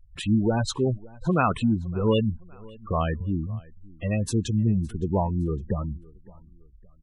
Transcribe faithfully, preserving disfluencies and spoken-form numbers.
"You rascal, come out, you villain!" cried he, "and answer to me for the wrong you have done."